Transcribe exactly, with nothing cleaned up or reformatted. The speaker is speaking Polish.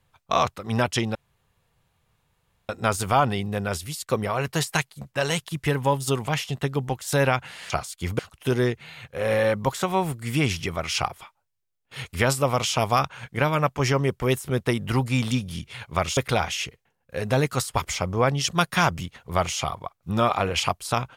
o, tam inaczej nazywany, inne nazwisko miał, ale to jest taki daleki pierwowzór właśnie tego boksera Trzaski, który e, boksował w Gwieździe Warszawa. Gwiazda Warszawa grała na poziomie, powiedzmy, tej drugiej ligi w Warszawie klasie. Daleko słabsza była niż Maccabi Warszawa. No ale Szapsa